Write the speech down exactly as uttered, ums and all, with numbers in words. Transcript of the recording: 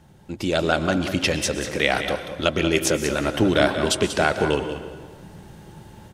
Davanti alla magnificenza del creato, la bellezza della natura, lo spettacolo